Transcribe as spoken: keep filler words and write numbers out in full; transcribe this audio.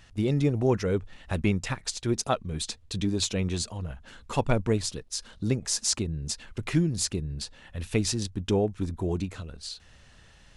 The Indian wardrobe had been taxed to its utmost to do the stranger's honour. Copper bracelets, lynx skins, raccoon skins, and faces bedaubed with gaudy colours.